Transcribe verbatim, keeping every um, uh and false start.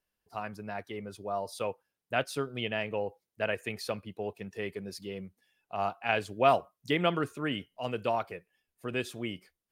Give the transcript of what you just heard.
times in that game as well. So that's certainly an angle that I think some people can take in this game uh, as well. Game number three on the docket for this week.